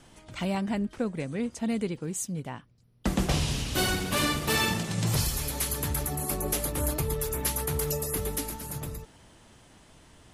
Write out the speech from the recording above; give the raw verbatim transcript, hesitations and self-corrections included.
다양한 프로그램을 전해드리고 있습니다.